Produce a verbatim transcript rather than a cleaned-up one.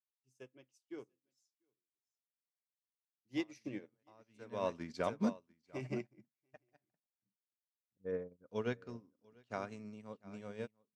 hissetmek istiyoruz biz diye düşünüyorum. Abi yine bağlayacağım. Eee, Oracle kâhin Neo Neo'ya